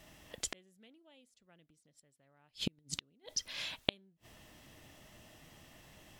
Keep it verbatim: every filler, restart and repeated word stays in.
There's as many ways to run a business as there are humans doing it, and